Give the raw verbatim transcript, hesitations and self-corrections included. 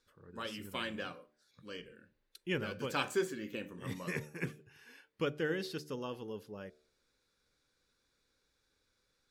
Right, you find out later. You know, the but, toxicity came from her mother. But there is just a level of like,